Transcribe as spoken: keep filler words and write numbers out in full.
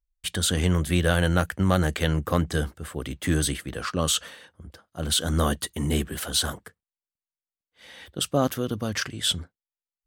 nicht, dass er hin und wieder einen nackten Mann erkennen konnte, bevor die Tür sich wieder schloss und alles erneut in Nebel versank. Das Bad würde bald schließen.